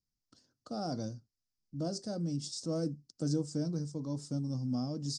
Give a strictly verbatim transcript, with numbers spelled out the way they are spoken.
Cara, basicamente, só fazer o frango, refogar o frango normal,